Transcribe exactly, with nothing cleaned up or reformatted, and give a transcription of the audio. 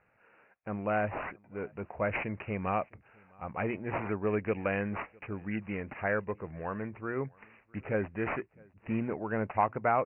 unless the, the question came up. Um, I think this is a really good lens to read the entire Book of Mormon through, because this theme that we're going to talk about